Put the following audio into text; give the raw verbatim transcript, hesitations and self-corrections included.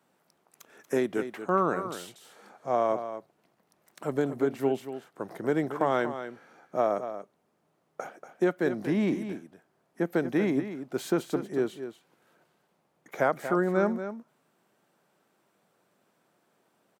a deterrence uh, of individuals from committing crime uh, if indeed, if indeed the system is capturing them